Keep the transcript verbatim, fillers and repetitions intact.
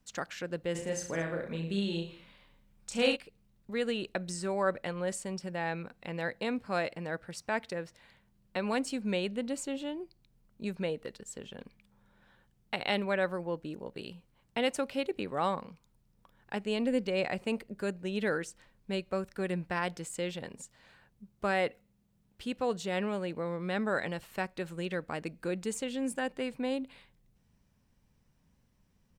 structure the business, whatever it may be, take, really absorb and listen to them and their input and their perspectives. And once you've made the decision, you've made the decision. And whatever will be, will be. And it's okay to be wrong. At the end of the day, I think good leaders make both good and bad decisions. But people generally will remember an effective leader by the good decisions that they've made